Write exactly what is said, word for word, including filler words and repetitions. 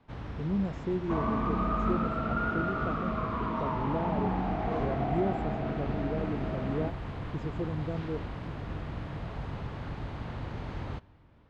en una serie de composiciones absolutamente espectaculares, grandiosas en cantidad y en calidad, que se fueron dando